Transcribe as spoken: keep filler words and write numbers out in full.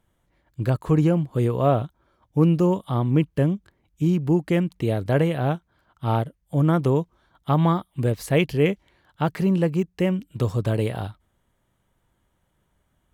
ᱜᱟᱹᱠᱷᱩᱲᱤᱭᱟᱹᱢ ᱦᱳᱭᱳᱜᱼᱟ ᱩᱱᱫᱚ ᱟᱢ ᱢᱤᱫᱴᱟᱝ ᱤᱼᱵᱩᱠ ᱮᱢ ᱛᱮᱭᱟᱨ ᱫᱟᱲᱮᱭᱟᱜᱼᱟ ᱟᱨ ᱚᱱᱟᱫᱚ ᱟᱢᱟᱜ ᱳᱭᱮᱵᱽᱥᱟᱭᱤᱴ ᱨᱮ ᱟᱠᱷᱨᱤᱧ ᱞᱟᱹᱜᱤᱫ ᱛᱮᱢ ᱫᱚᱦᱚ ᱫᱟᱲᱮᱭᱟᱜᱼᱟ ᱾